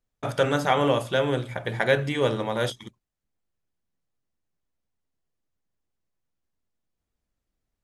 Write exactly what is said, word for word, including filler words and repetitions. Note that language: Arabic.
اكتر ناس عملوا افلام الح- بالحاجات دي ولا ملهاش؟